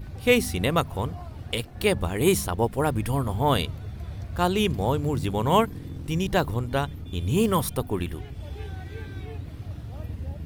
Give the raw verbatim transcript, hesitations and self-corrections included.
সেই চিনেমাখন একেবাৰেই চাব পৰা বিধৰ নহয়। কালি মই মোৰ জীৱনৰ তিনিটা ঘণ্টা এনেই নষ্ট কৰিলোঁ।